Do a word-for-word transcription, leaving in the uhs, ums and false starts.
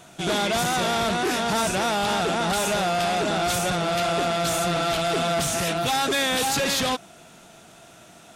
हरा हरा हरा हरा गाने चशम